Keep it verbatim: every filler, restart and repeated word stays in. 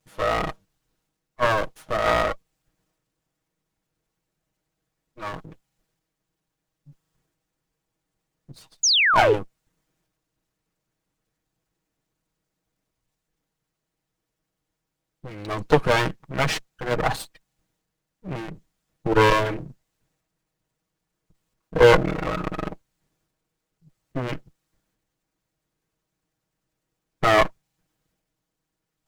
ف اه ف آه. ايوه منطقي يعني ماشي غير احسن. مم. و و- مم. اه